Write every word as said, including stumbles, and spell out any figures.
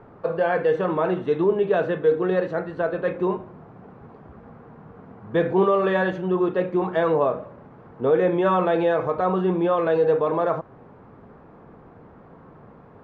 দেশের মানুষ যেদুন নাকি আছে বেগুন লেয়ারে শান্তির সাথে থাকুম বেগুন লেয়ারে সুন্দর করে থাকুম এং হর নইলে মিয়াও লাগে আর হতামুজি মিয়াও লাগে যে বর্মারে